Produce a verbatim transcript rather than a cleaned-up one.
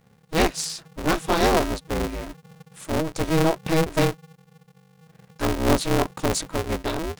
Yes, Raphael has been here. Fool, did he not paint the... And was he not consequently banned?